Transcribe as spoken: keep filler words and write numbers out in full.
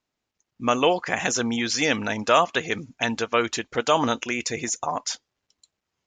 Mallorca has a museum named after him and devoted predominantly to his art.